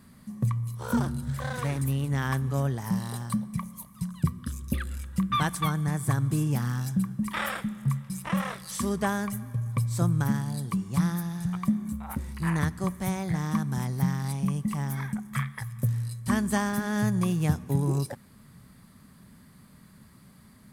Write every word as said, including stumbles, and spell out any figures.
Benin, Angola, Botswana, Zambia, Sudan, Somalia, Nakopela, Malaika, Tanzania, Uganda.